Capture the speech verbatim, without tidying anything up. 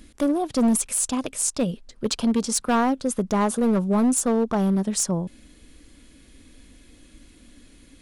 They lived in this ecstatic state, which can be described as the dazzling of one soul by another soul.